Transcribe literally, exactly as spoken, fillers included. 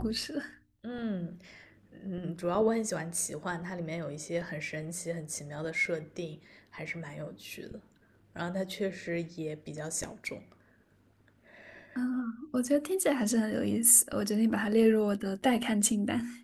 故事。嗯嗯，主要我很喜欢奇幻，它里面有一些很神奇很奇妙的设定，还是蛮有趣的，然后它确实也比较小众。嗯，我觉得听起来还是很有意思，我决定把它列入我的待看清单。